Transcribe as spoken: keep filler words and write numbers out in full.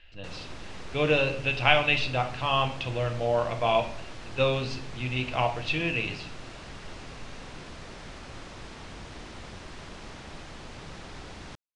Go to the title nation dot com to learn more about those unique opportunities.